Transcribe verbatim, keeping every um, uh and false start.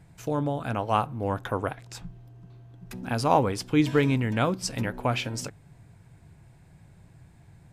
formal, and a lot more correct. As always, please bring in your notes and your questions to